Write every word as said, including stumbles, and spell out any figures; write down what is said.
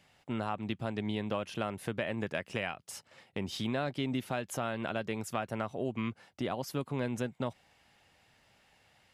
haben die Pandemie in Deutschland für beendet erklärt. In China gehen die Fallzahlen allerdings weiter nach oben. Die Auswirkungen sind noch